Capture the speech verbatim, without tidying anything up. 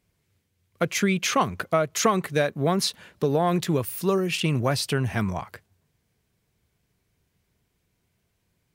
A tree trunk, a trunk that once belonged to a flourishing western hemlock.